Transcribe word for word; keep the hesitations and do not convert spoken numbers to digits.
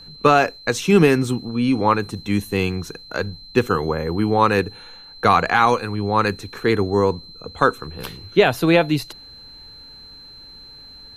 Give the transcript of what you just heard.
But as humans, we wanted to do things a different way. We wanted God out, and we wanted to create a world apart from him. Yeah, so we have these... T-